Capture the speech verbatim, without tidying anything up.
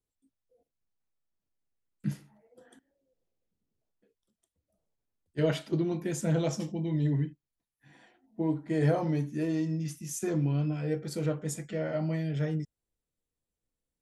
Eu acho que todo mundo tem essa relação com o domingo, viu? Porque realmente é início de semana, aí a pessoa já pensa que amanhã já é início.